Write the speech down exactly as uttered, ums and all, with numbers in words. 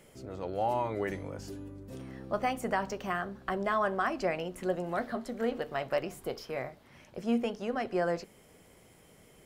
So there's a long waiting list. Well, thanks to Doctor Cam, I'm now on my journey to living more comfortably with my buddy Stitch here. If you think you might be allergic